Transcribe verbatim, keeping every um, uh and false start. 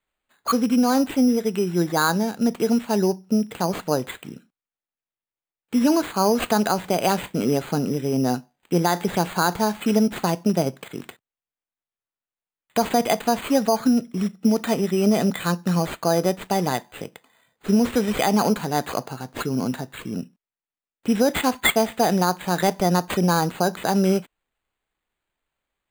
sowie die neunzehnjährige Juliane mit ihrem Verlobten Klaus Wolski. Die junge Frau stammt aus der ersten Ehe von Irene. Ihr leiblicher Vater fiel im Zweiten Weltkrieg. Doch seit etwa vier Wochen liegt Mutter Irene im Krankenhaus Goldetz bei Leipzig. Sie musste sich einer Unterleibsoperation unterziehen. Die Wirtschaftsschwester im Lazarett der Nationalen Volksarmee